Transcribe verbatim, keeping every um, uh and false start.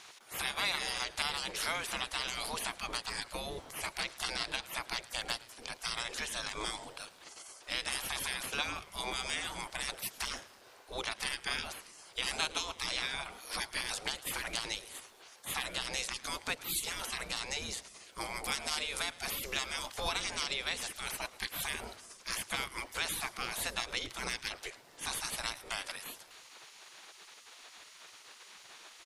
Ça va, le terrain de jeu sur le terrain rouge, ça peut battre à gauche, ça peut être Canada, ça peut être Québec. Le terrain de jeu, c'est le monde. Et dans ce sens-là, au moment où on prend du temps, ou de temps passe, il y en a d'autres ailleurs, je pense bien que ça organise. Ça organise la compétition, ça organise. On va en arriver possiblement, on pourrait en arriver, c'est un soit de personne, à ce qu'on puisse se passer d'obéir qu'on n'en parle plus. Ça, ça serait bien triste.